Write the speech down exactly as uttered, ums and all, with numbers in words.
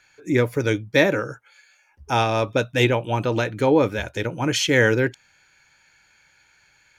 you know, for the better. Uh, but they don't want to let go of that. They don't want to share their